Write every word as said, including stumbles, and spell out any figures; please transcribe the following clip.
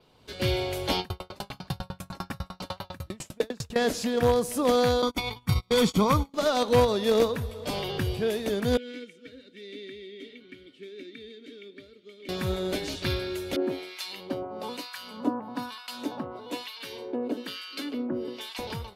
Üç beş keçim olsun, beş onda koyun. Köyümü özledim, köyümü kardeş.